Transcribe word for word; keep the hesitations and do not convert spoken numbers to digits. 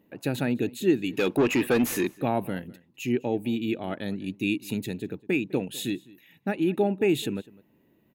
加上一个治理的过去分词 governed G O V E R N E D 形成这个被动式。那移工被什么